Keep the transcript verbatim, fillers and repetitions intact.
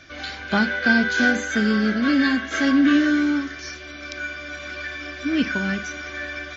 Пока часы двенадцать бьют. Ну и хватит.